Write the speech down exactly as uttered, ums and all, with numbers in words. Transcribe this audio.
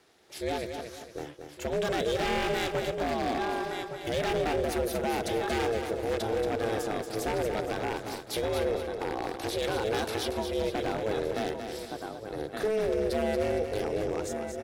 좀 전에 이란의 부인도 이란 반도 선수가 잠깐 고장 과정에서 부상을 입었다가 지금은 어, 다시 일어났나? 다시 몸이 나오고 있는데 큰 문제는 없는 것 같습니다.